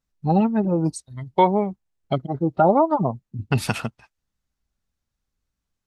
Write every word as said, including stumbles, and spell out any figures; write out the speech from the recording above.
Ai, meu Deus do céu. O povo aproveitava ou não?